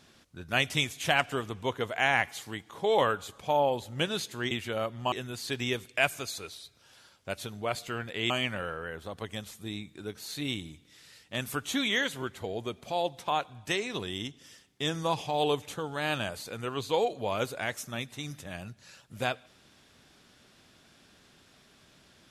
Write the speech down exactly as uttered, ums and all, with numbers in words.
The nineteenth chapter of the book of Acts records Paul's ministry in the city of Ephesus. That's in western Asia Minor, it's up against the, the sea. And for two years we're told that Paul taught daily in the hall of Tyrannus. And the result was, Acts nineteen ten, that